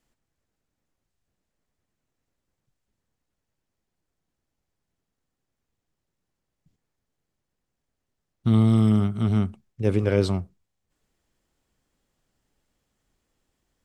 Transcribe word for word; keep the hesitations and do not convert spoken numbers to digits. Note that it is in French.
Hmm, mhm. Il y avait une raison.